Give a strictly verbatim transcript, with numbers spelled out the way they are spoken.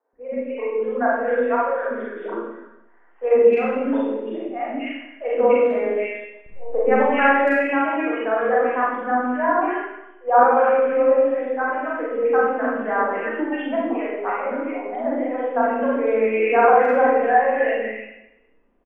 il tipo di una velocità fortissima, che di non impossibile. ¿eh? Entonces, empecemos con el medicamento que ahora ya está financiado y ahora lo que quiero es ese medicamento que sí está financiado. Ese es un business porque está hecho, ¿eh? Es un medicamento que ya va a ser la realidad de